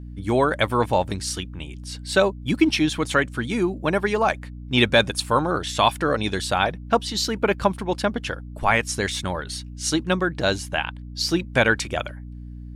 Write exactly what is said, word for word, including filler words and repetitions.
your ever-evolving sleep needs, so you can choose what's right for you whenever you like. Need a bed that's firmer or softer on either side? Helps you sleep at a comfortable temperature, quiets their snores. Sleep Number does that. Sleep better together.